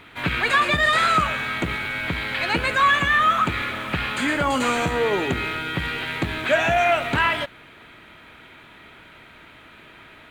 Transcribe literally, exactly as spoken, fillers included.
We gonna get it on, and then we're going on. You don't know, girl.